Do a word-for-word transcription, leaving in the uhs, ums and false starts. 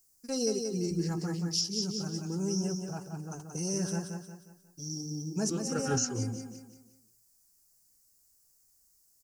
Veio ele comigo já para a Argentina, para a Alemanha, para a Inglaterra. E... Mas, mas ele era...